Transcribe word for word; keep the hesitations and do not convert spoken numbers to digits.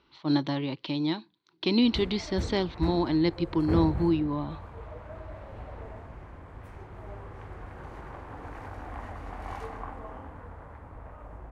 for Nadharia Kenya. Can you introduce yourself more and let people know who you are?